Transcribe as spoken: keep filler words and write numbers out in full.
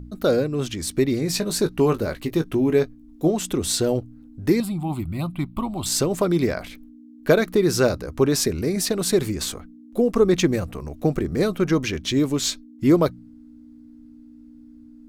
quarenta anos de experiência no setor da arquitetura, construção, desenvolvimento e promoção familiar. Caracterizada por excelência no serviço, comprometimento no cumprimento de objetivos e uma